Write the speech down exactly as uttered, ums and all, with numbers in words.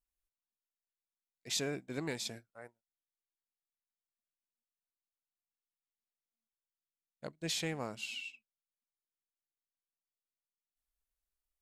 İşte dedim ya şey. Aynen. Ya bir de şey var.